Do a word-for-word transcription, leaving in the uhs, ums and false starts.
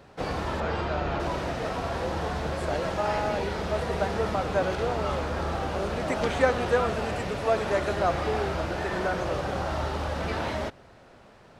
ಸೈಮಾ ಇವತ್ತು ಬೆಂಗಳೂರು ಮಾಡ್ತಾ ಇರೋದು ಒಂದು ರೀತಿ ಖುಷಿಯಾಗಿದೆ, ಒಂದು ರೀತಿ ದುಃಖವಾಗಿದೆ. ಯಾಕಂದರೆ ಅಪ್ಪು ನನ್ನ ಜೊತೆ ಇಲ್ಲ ಅನ್ನೋದು